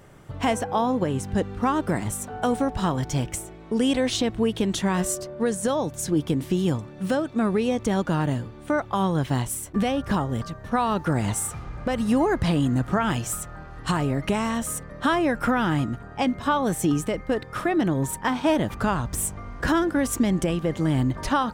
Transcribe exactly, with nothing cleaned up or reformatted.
has always put progress over politics. Leadership we can trust, results we can feel. Vote Maria Delgado for all of us. They call it progress, but you're paying the price. Higher gas, higher crime, and policies that put criminals ahead of cops. Congressman David Lynn talked